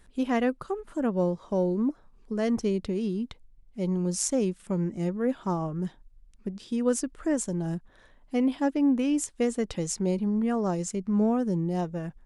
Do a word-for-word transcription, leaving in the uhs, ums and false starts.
He had a comfortable home, plenty to eat, and was safe from every harm. But he was a prisoner, and having these visitors made him realize it more than ever.